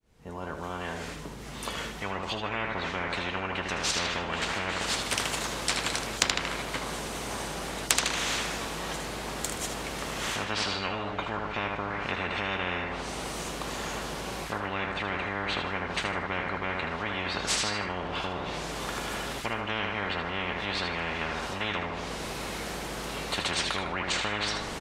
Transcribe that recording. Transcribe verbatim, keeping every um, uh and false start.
and let it run in. You want to pull the hackles back because you don't want to get that stuff over your hackles. Now this is an old corn pepper. It had had a overlaid through it here, so we're going to try to back, go back and reuse that same old hole. What I'm doing here is I'm using a uh, needle to just go retrace